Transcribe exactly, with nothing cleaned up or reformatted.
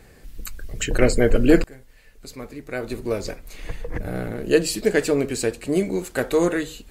Вообще красная таблетка. Посмотри правде в глаза. Я действительно хотел написать книгу, в которой